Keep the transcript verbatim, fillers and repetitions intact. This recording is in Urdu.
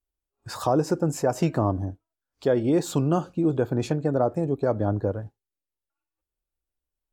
خالصتاً سیاسی کام ہیں، کیا یہ سنہ کی اس ڈیفینیشن کے اندر آتے ہیں جو کہ آپ بیان کر رہے ہیں؟